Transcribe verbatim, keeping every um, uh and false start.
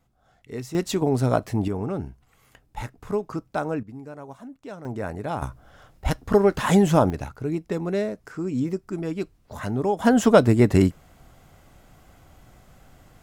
에스에이치공사 같은 경우는 백 퍼센트 그 땅을 민간하고 함께하는 게 아니라 백 퍼센트를 다 인수합니다. 그렇기 때문에 그 이득 금액이 관으로 환수가 되게 돼 있